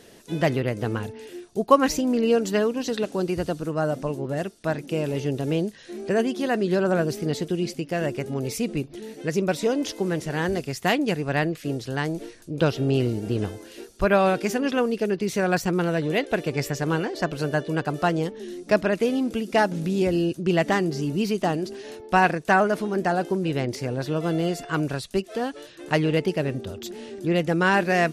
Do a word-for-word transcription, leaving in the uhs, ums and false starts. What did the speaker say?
de Lloret de Mar. un coma cinc milions d'euros és la quantitat aprovada pel govern perquè l'Ajuntament la dediqui a la millora de la destinació turística d'aquest municipi. Les inversions començaran aquest any i arribaran fins l'any dos mil dinou. Però aquesta no és l'única notícia de la setmana de Lloret, perquè aquesta setmana s'ha presentat una campanya que pretén implicar vilatans i visitants per tal de fomentar la convivència. L'eslògan és "Amb respecte, a Lloret hi cabem tots". Lloret de Mar